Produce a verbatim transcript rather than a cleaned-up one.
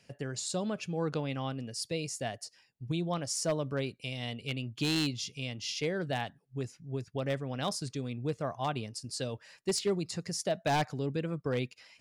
There is so much more going on in the space that we want to celebrate and, and engage and share that with, with what everyone else is doing with our audience. And so this year we took a step back, a little bit of a break,